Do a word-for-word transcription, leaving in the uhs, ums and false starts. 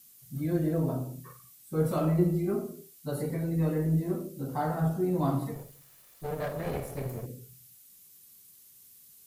zero zero one. So it's already zero. The second is already zero. The third has to be in one set. So that way x takes it.